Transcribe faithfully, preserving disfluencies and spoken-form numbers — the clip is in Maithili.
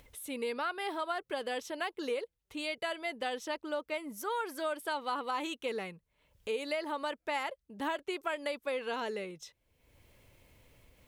सिनेमामे हमर प्रदर्शनक लेल थिएटरमे दर्शक लोकनि जोर जोरसँ वाहवाही कयलनि, एहि लेल हमर पैर धरती पर नहि पड़ि रहल अछि।